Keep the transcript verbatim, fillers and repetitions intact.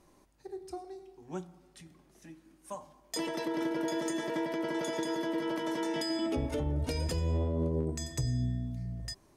Hit it, Tony. One, two, three, four.